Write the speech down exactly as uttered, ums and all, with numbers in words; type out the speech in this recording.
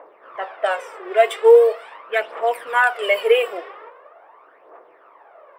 तपता सूरज हो या खौफनाक लहरें हो,